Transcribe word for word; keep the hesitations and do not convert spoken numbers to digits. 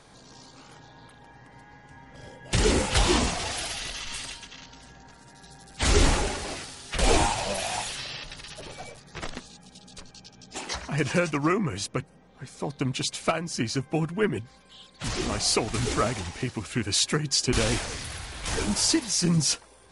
I had heard the rumors, but I thought them just fancies of bored women. I saw them dragging people through the streets today. And citizens.